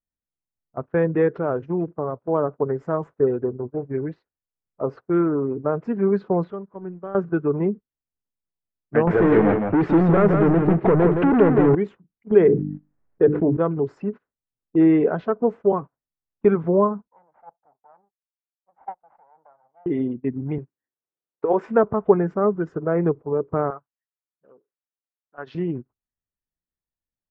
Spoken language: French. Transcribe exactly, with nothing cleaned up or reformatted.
afin d'être à jour par rapport à la connaissance des, des nouveaux virus. Parce que l'antivirus fonctionne comme une base de données. Donc, c'est une base de données qui connaît tous les virus, tous les, les programmes nocifs. Et à chaque fois qu'ils voient, et l'élimine. Donc, s'il n'a pas connaissance de cela, il ne pourrait pas agir.